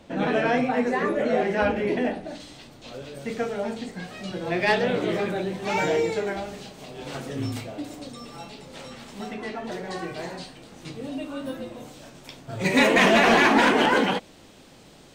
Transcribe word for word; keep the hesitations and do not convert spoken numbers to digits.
लगा